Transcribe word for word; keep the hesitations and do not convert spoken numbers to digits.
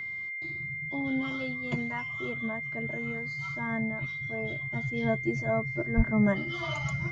Una leyenda afirma que el río Sana fue así bautizado por los romanos.